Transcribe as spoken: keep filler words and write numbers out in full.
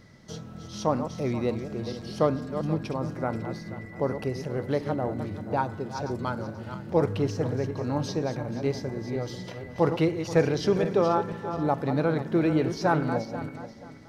son evidentes, son mucho más grandes, porque se refleja la humildad del ser humano, porque se reconoce la grandeza de Dios, porque se resume toda la primera lectura y el Salmo